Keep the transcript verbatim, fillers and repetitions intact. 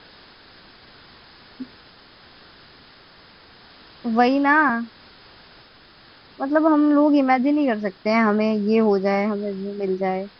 वही ना। मतलब हम लोग इमेजिन नहीं कर सकते हैं हमें ये हो जाए, हमें वो मिल जाए।